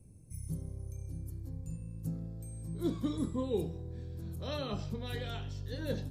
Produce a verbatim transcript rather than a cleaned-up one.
Oh my gosh. Ugh.